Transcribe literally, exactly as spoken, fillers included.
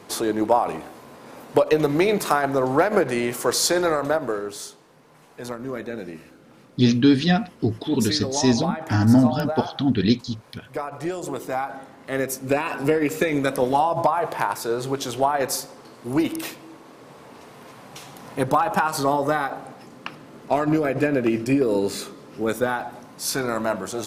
a new body. But in the meantime, the remedy for sin in our members is our new identity. Il devient, au cours de cette saison, un membre important de l'équipe. God deals with that, and it's that very thing that the law bypasses, which is why it's weak. It bypasses all that. Our new identity deals with that sin in our members.